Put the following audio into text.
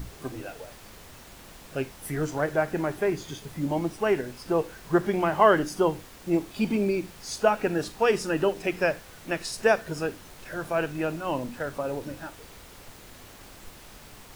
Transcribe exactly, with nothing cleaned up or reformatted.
for me that way. Like, fear's right back in my face just a few moments later. It's still gripping my heart. It's still, you know, keeping me stuck in this place, and I don't take that next step because I'm terrified of the unknown. I'm terrified of what may happen.